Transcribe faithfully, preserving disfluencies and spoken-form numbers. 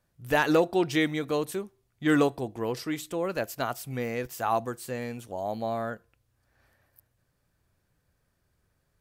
that local gym you go to, your local grocery store that's not Smith's, Albertsons, Walmart,